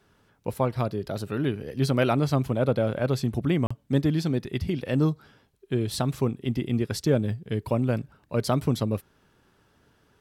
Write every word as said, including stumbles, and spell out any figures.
hvor folk har det, der er selvfølgelig, ligesom alle andre samfund, er der, der, er der sine problemer, men det er ligesom et, et helt andet øh, samfund end det, end det resterende øh, Grønland, og et samfund, som er